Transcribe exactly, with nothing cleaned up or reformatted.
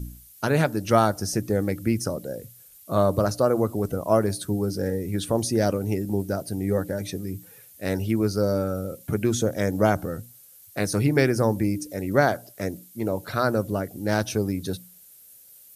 I didn't have the drive to sit there and make beats all day. Uh, but I started working with an artist who was a, he was from Seattle and he had moved out to New York actually. And he was a producer and rapper. And so he made his own beats and he rapped and, you know, kind of like naturally just